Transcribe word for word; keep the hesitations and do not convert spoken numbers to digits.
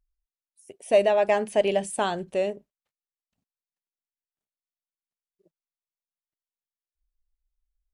Sì, sei da vacanza rilassante?